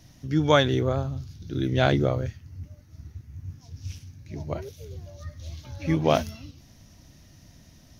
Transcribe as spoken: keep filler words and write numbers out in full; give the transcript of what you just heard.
view point လေးပါလူတွေအများကြီးပါပဲ view point view point